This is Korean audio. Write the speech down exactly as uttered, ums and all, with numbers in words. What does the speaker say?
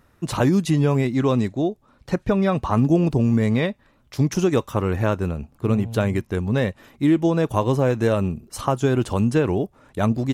자유진영의 일원이고 태평양 반공동맹의 중추적 역할을 해야 되는 그런 음. 입장이기 때문에 일본의 과거사에 대한 사죄를 전제로 양국이